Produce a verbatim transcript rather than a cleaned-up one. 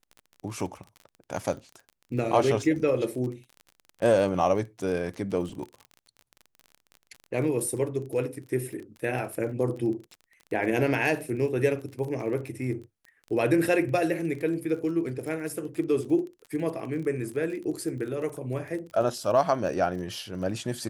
وشكرا، اتقفلت. ده عربية عشر كبدة ولا سندوتشات فول؟ آه من عربية آه، كبدة وسجق. يا عم بس برضو الكواليتي بتفرق بتاع فاهم برضو. يعني انا معاك في النقطة دي، انا كنت باكل من عربيات كتير. وبعدين خارج بقى اللي احنا بنتكلم فيه ده كله، انت فعلا عايز تاكل كبدة وسجق في مطعمين بالنسبة لي اقسم بالله رقم واحد. انا الصراحة ما- يعني مش ماليش نفسي